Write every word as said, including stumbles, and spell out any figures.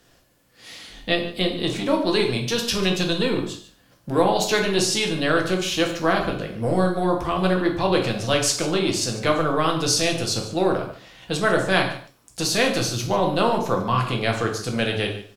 And, and if you don't believe me, just tune into the news. We're all starting to see the narrative shift rapidly. More and more prominent Republicans like Scalise and Governor Ron DeSantis of Florida. As a matter of fact, DeSantis is well known for mocking efforts to mitigate